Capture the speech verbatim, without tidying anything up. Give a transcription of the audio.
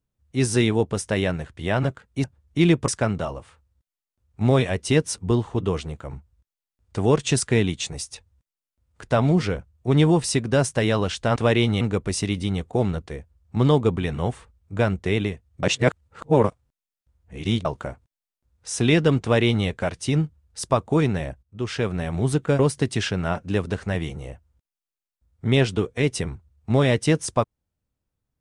из-за его постоянных пьянок и, или скандалов. Мой отец был художником. Творческая личность. К тому же, у него всегда стояла штанга творения посередине комнаты, много блинов, гантели, башняк, хор, рялка. Следом творение картин, спокойная, душевная музыка, просто тишина для вдохновения. Между этим, мой отец спокойно